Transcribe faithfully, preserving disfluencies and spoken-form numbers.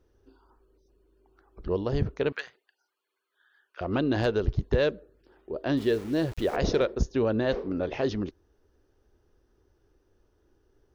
قلت والله فكرة باهي. فعملنا هذا الكتاب وأنجزناه في عشر اسطوانات من الحجم